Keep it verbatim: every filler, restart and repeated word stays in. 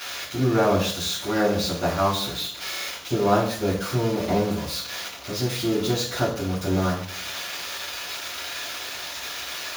We relished the squareness of the houses. He liked their clean angles, as if he had just cut them with a knife.